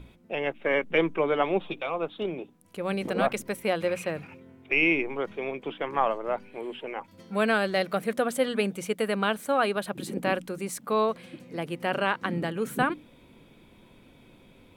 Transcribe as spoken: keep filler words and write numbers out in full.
en ese templo de la música, ¿no?, de Sydney. Qué bonito, ¿verdad? ¿No? Qué especial debe ser. Sí, hombre, estoy muy entusiasmado, la verdad, muy ilusionado. Bueno, el, el concierto va a ser el veintisiete de marzo, ahí vas a presentar tu disco La Guitarra Andaluza.